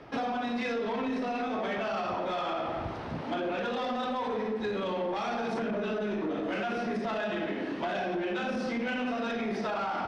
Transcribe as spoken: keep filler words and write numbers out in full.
సంబంధించి లోన్లు ఇస్తారని బయట ఒక మరి ప్రజల్లో అందరిలో బాగా తెలిసిన ప్రజలందరికీ కూడా వెండర్స్ ఇస్తారని చెప్పి మరి వెండర్స్ స్ట్రీట్ వెండర్స్ అందరికీ ఇస్తారా?